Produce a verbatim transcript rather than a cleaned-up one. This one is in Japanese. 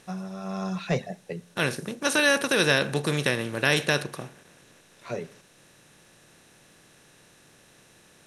ああ、はいはいはい。あるんですよね。まあ、それは例えばじゃあ僕みたいな今ライターとか、はい。